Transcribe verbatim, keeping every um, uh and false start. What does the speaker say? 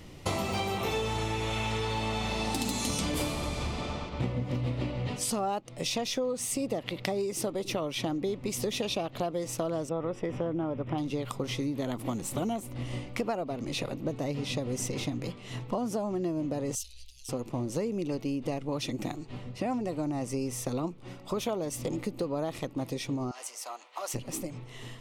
ساعت شش و سی دقیقه صبح چهارشنبه بیست و شش اکتبر سال هزار و سیصد و نود و پنج خورشیدی در افغانستان است که برابر می شود به ده شب سه شنبه پانزدهم نوامبر دو هزار و پانزده میلادی در واشنگتن. شنوندگان عزیز سلام، خوشحال هستیم که دوباره خدمت شما عزیزان حاضر هستیم.